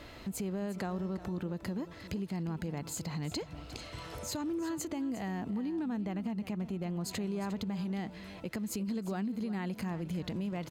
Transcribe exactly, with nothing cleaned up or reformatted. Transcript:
සේව ගෞරව පූර්වකව පිළිගන්නවා අපේ වැඩසටහනට. ස්වාමින් වහන්සේ දැන් මුලින්ම මම දැනගන්න කැමතියි දැන් ඕස්ට්‍රේලියාවට බැහැෙන එකම සිංහල ගුවන්විදුලි නාලිකාව විදිහට මේ